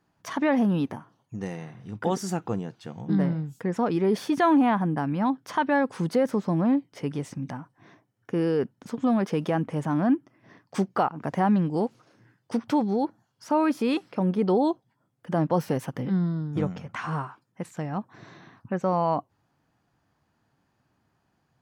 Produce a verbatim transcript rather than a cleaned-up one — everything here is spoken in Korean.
차별 행위이다. 네, 이건 버스 그, 사건이었죠. 네, 음. 그래서 이를 시정해야 한다며 차별 구제 소송을 제기했습니다. 그 소송을 제기한 대상은 국가, 그러니까 대한민국, 국토부, 서울시, 경기도, 그다음에 버스 회사들 음. 이렇게 다 했어요. 그래서